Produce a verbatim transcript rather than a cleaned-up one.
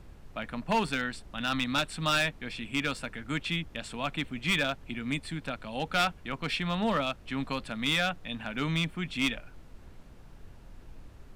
By composers, Manami Matsumae, Yoshihiro Sakaguchi, Yasuaki Fujita, Hiromitsu Takaoka, Yoko Shimomura, Junko Tamiya, and Harumi Fujita.